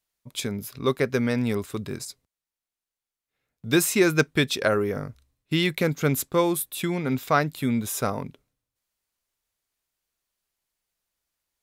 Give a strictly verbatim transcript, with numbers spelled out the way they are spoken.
options, look at the manual for this. This here is the pitch area. Here you can transpose, tune and fine-tune the sound.